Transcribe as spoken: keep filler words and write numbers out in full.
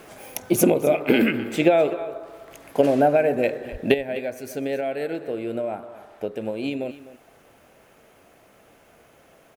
いつもとは違うこの流れで礼拝が進められるというのはとてもいいもの。